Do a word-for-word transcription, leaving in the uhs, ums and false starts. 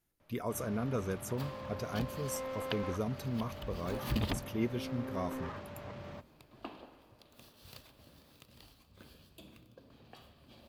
Die Auseinandersetzung hatte Einfluss auf den gesamten Machtbereich des klevischen Grafen.